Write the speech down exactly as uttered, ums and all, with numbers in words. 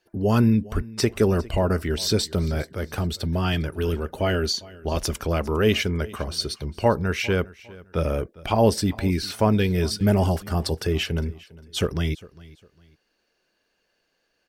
one particular part of your system that, that comes to mind that really requires lots of collaboration, the cross-system partnership, the policy piece, funding is mental health consultation, and certainly